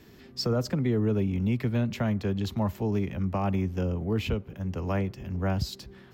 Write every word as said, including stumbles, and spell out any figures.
So that's going to be a really unique event, trying to just more fully embody the worship and delight and rest